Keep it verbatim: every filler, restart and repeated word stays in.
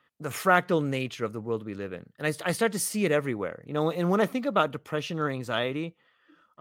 the fractal nature of the world we live in. And I, I start to see it everywhere, you know, and when I think about depression or anxiety,